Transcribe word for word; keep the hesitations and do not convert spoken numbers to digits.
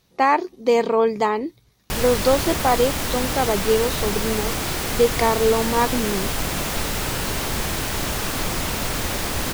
Tar de Roldán, los doce pares son caballeros sobrinos de Carlomagno.